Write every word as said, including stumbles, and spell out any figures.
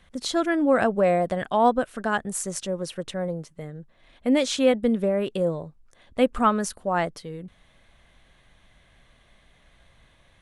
The children were aware that an all-but-forgotten sister was returning to them, and that she had been very ill. They promised quietude.